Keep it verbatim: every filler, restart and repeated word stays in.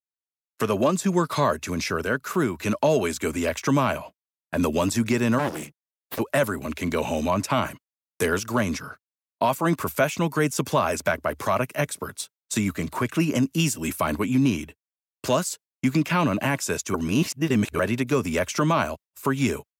For the ones who work hard to ensure their crew can always go the extra mile, and the ones who get in early so everyone can go home on time, there's Grainger, offering professional-grade supplies backed by product experts so you can quickly and easily find what you need. Plus, you can count on access to a meet ready to go the extra mile for you.